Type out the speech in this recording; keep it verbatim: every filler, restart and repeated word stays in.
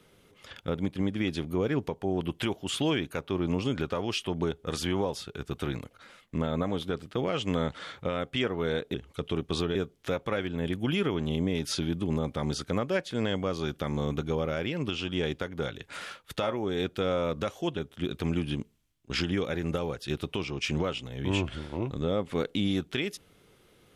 Дмитрий Медведев говорил по поводу трех условий, которые нужны для того, чтобы развивался этот рынок. На, на мой взгляд, это важно. Первое, которое позволяет, это правильное регулирование, имеется в виду на, там, и законодательная база, и там, договора аренды жилья и так далее. Второе, это доходы, этим людям жилье арендовать, и это тоже очень важная вещь. Угу. Да? И третье,